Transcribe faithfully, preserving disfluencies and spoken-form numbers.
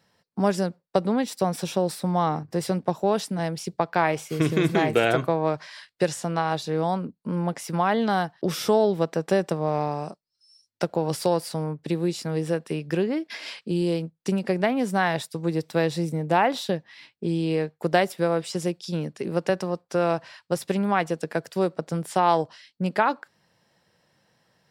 Можно подумать, что он сошел с ума. То есть он похож на эм си Покайси, если вы знаете такого персонажа. И он максимально ушел вот от этого такого социума привычного из этой игры, и ты никогда не знаешь, что будет в твоей жизни дальше, и куда тебя вообще закинет. И вот это вот воспринимать это как твой потенциал, не как